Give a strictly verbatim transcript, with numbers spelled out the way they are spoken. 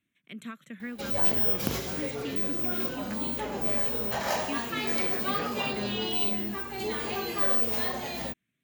and talk to her lovely assistant, Christy, who can help you move forward. If you're here,